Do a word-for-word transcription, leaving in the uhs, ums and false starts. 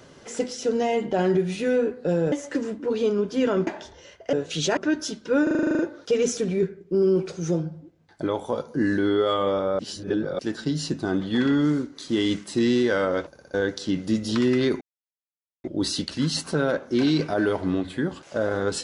exceptionnel dans le vieux. Euh, Est-ce que vous pourriez nous dire un euh, Figeac, un petit peu quel est ce lieu où nous nous trouvons? Alors, le euh, Laiterie, c'est un lieu qui a été, euh, euh, qui est dédié aux cyclistes et à leur monture. Euh,